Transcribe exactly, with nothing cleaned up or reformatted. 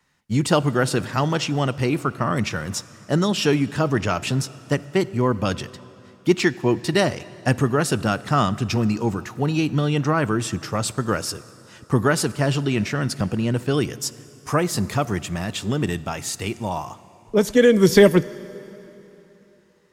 You tell Progressive how much you want to pay for car insurance, and they'll show you coverage options that fit your budget. Get your quote today at Progressive dot com to join the over twenty-eight million drivers who trust Progressive. Progressive Casualty Insurance Company and Affiliates. Price and coverage match limited by state law. Let's get into the San Francisco.